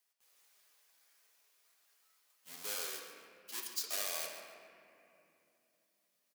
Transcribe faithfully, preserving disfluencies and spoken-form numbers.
You know, gifts are